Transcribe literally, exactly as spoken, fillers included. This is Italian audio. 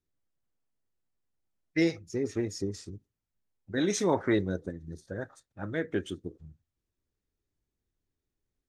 Sì, sì, sì, sì, sì. Bellissimo film Tennis, eh? A me è piaciuto tanto.